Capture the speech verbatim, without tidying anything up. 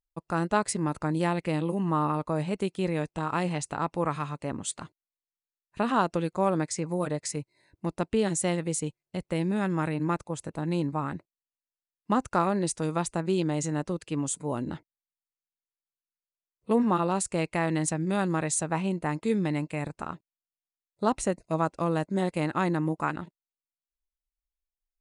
Okkaan taksimatkan jälkeen Lummaa alkoi heti kirjoittaa aiheesta apurahahakemusta. Rahaa tuli kolmeksi vuodeksi, mutta pian selvisi, ettei Myanmariin matkusteta niin vaan. Matka onnistui vasta viimeisenä tutkimusvuonna. Lummaa laskee käyneensä Myanmarissa vähintään kymmenen kertaa. Lapset ovat olleet melkein aina mukana.